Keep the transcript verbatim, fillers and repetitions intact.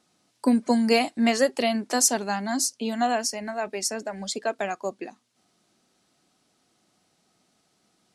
Compongué més de trenta sardanes i una desena de peces de música per a cobla.